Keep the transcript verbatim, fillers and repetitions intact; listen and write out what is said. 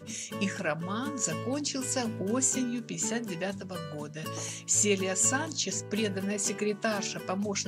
Их роман закончился осенью тысяча девятьсот пятьдесят девятого года. Селия Санчес, преданная секретарша, помощница